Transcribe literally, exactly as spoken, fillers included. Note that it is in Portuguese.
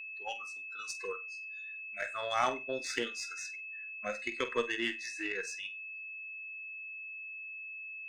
sintomas ou transtornos. Mas não há um consenso, assim. Mas o que, que eu poderia dizer, assim?